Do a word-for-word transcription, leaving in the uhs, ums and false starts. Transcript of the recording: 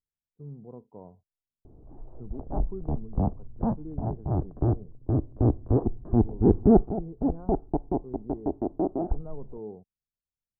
좀 뭐랄까 그 모티폴드 문제 같이 플레이를 할 수 있고 그리고 해야 또 이게 끝나고 또